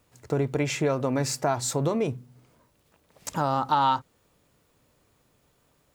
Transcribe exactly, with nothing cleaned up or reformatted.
ktorý prišiel do mesta Sodomy a